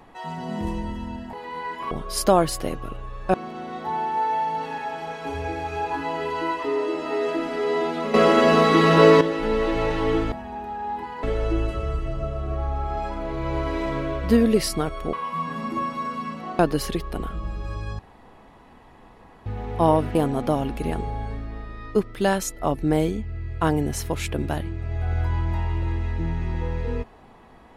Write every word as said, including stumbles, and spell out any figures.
Star Stable. Du lyssnar på Ödesryttarna av Lena Dahlgren. Uppläst av mig, Agnes Forstenberg.